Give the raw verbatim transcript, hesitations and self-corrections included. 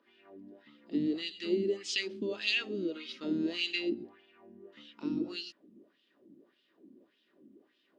And it didn't take forever to find it. I was